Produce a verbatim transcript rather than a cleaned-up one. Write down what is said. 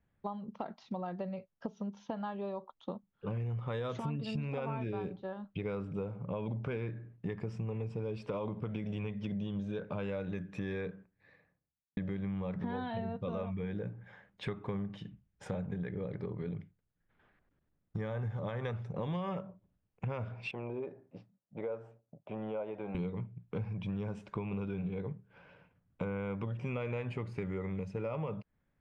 olan tartışmalarda hani kasıntı senaryo yoktu. Aynen Şu hayatın an günümüzde var içindendi bence. biraz da. Avrupa yakasında mesela işte Avrupa Birliği'ne girdiğimizi hayal ettiği bir bölüm vardı. Ha, Volkan evet, evet. falan böyle. Çok komik sahneleri vardı o bölüm. Yani aynen ama ha şimdi biraz dünyaya dönüyorum. Dünya sitcomuna dönüyorum. Ee, Brooklyn Nine-Nine'i çok seviyorum mesela ama